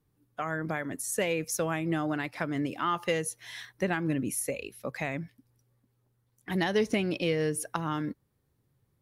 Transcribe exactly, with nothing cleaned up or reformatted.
our environment's safe. So I know when I come in the office that I'm going to be safe. Okay. Another thing is, um,